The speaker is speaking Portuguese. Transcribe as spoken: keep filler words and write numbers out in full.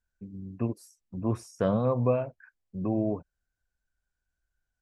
do, do samba, do